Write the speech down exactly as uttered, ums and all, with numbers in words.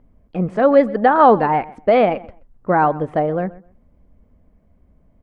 "And so is the dog, I expect," growled the sailor.